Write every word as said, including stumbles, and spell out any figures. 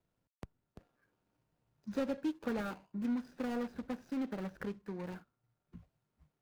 Già da piccola dimostrò la sua passione per la scrittura.